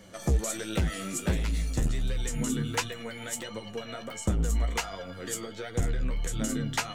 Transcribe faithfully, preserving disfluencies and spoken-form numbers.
Vale line, line. Change la lengua, le lengua na ya babona basada marao. Relo jagare no pelare entrao.